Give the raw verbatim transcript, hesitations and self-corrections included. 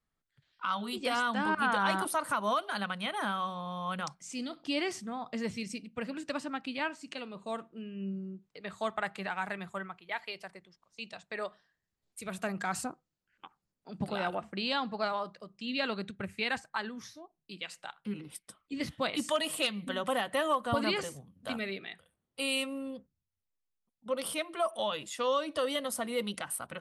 Y ya Agüita, un poquito. ¿Hay que está. usar jabón a la mañana o no? Si no quieres, no. Es decir, si, por ejemplo, si te vas a maquillar, sí que a lo mejor mm, mejor para que agarre mejor el maquillaje y echarte tus cositas. Pero si vas a estar en casa, no. Un poco de agua Claro. fría, un poco de agua o tibia, lo que tú prefieras, al uso y ya está. Y listo. Y Y después, por ejemplo, pará, te hago acá una ¿podrías? Dime, pregunta. dime. Em, por ejemplo, hoy, yo hoy todavía no salí de mi casa, pero